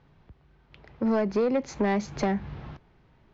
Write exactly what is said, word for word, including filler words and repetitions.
владелец настя